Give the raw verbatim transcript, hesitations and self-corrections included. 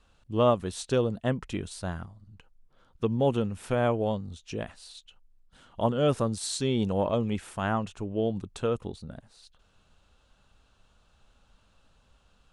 Love is still an emptier sound, the modern fair one's jest, on earth unseen or only found to warm the turtle's nest.